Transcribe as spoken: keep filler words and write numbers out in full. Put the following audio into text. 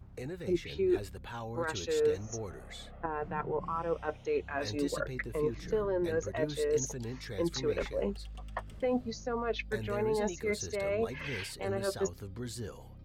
Innovation has the power brushes, to extend borders. Uh, that will auto-update as Anticipate you work the and fill in those edges intuitively. Thank you so much for and joining us here today, like this and I hope this of Brazil.